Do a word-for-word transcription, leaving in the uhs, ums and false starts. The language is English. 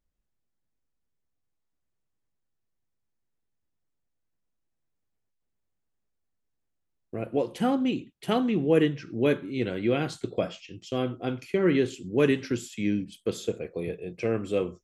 Right. Well, tell me, tell me what int- what you know. You asked the question, so I'm I'm curious what interests you specifically in terms of